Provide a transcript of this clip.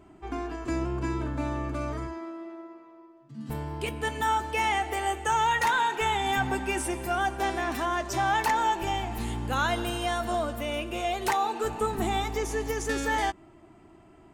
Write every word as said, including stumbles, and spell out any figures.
कितनों के दिल तोड़ोगे, अब किसको तन्हा छोड़ोगे, गालियां वो देंगे लोग तुम्हें जिस जिस से